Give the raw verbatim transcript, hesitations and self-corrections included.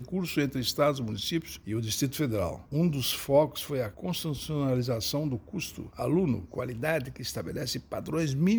curso entre Estados e municípios e o Distrito Federal. Um dos focos foi a constitucionalização do custo aluno, qualidade que estabelece padrões mínimos